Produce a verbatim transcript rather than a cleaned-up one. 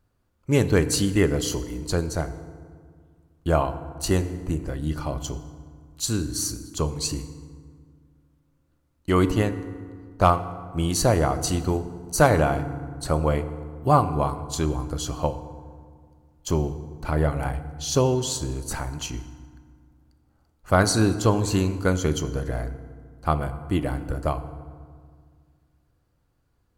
面对激烈的属灵征战，要坚定地依靠主，至死忠心。有一天，当弥赛亚基督再来成为万王之王的时候，主他要来收拾残局。凡是忠心跟随主的人，他们必然得到